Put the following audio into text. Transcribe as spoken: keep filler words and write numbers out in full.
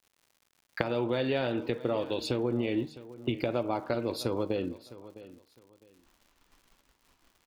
Cada ovella en té prou del seu anyell i cada vaca del seu vedell.